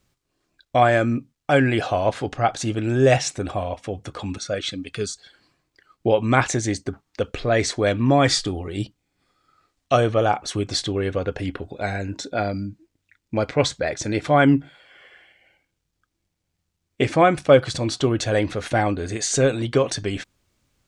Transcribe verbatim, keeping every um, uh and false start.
I am only half, or perhaps even less than half of the conversation, because what matters is the, the place where my story overlaps with the story of other people and um, my prospects. And if I'm if I'm focused on storytelling for founders, it's certainly got to be